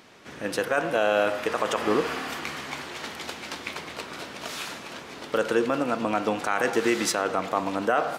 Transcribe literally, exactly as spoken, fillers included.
Encer kan, uh, kita kocok dulu. Pada terima mengandung karet, jadi bisa gampang mengendap.